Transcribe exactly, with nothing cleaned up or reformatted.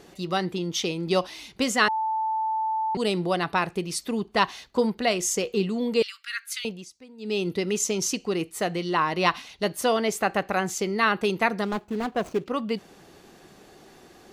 antincendio. Pesante in buona parte distrutta, complesse e lunghe le operazioni di spegnimento e messa in sicurezza dell'area. La zona è stata transennata e in tarda mattinata si è provveduto